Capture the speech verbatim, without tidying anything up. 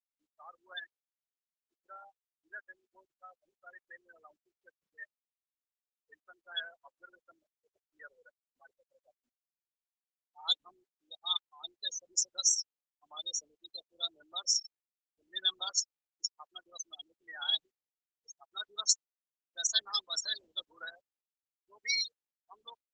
विस्तार हुआ है। दूसरा, जिला ट्रेनिंग बोर्ड का बहुत सारे ट्रेन अलाउंसेस के लिए पेंशन का है ऑब्जर्वेशन क्लियर हो रहा है हमारे पत्रकार। आज हम यहाँ आन के सभी सदस्य, हमारे समिति के पूरा मेंबर्स, फैमिली मेंबर्स स्थापना दिवस मनाने के लिए आए हैं। स्थापना दिवस जैसे नाम वैसे जुड़ा है। जो भी हम लोग